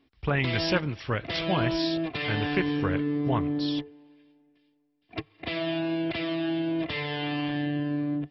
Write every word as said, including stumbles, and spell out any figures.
playing the seventh fret twice and the fifth fret once.